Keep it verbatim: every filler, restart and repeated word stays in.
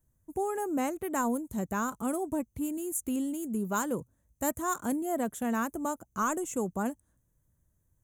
સંપૂર્ણ મેલ્ટડાઉન થતાં અણુભઠ્ઠીની સ્ટીલની દિવાલો તથા અન્ય રક્ષણાત્મક આડશો પણ